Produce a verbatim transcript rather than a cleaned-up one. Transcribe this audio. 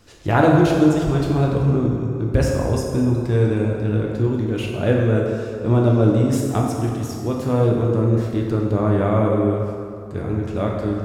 Ja, da wünscht man sich manchmal halt auch eine, eine bessere Ausbildung der, der, der Redakteure, die da schreiben, weil wenn man dann mal liest, amtsgerichtliches Urteil und dann steht dann da, ja, der Angeklagte